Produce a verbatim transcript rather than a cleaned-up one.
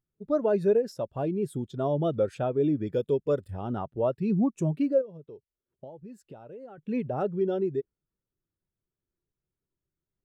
સુપરવાઇઝરે સફાઈની સૂચનાઓમાં દર્શાવેલી વિગતો પર ધ્યાન આપવાથી હું ચોંકી ગયો હતો. ઓફિસ ક્યારેય આટલી ડાઘ વિનાની દે